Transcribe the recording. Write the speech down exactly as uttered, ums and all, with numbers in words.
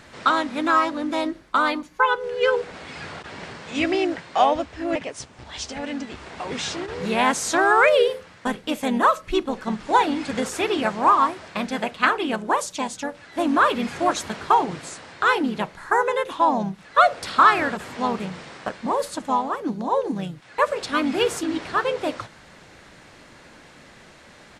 On an island, then I'm from you. You mean all the poo gets splashed out into the ocean? Yes, sirree. But if enough people complain to the city of Rye and to the county of Westchester, they might enforce the codes. I need a permanent home. I'm tired of floating. But most of all, I'm lonely. Every time they see me coming, they...